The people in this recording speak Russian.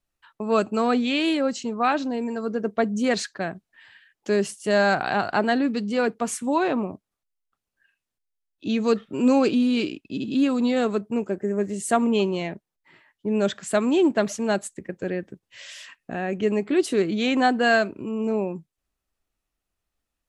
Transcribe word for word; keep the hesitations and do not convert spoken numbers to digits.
Вот, но ей очень важна именно вот эта поддержка. То есть она любит делать по-своему. И вот, ну, и, и у нее вот, ну, как вот эти сомнения, немножко сомнений, там семнадцатый, который этот э, генный ключ, ей надо, ну,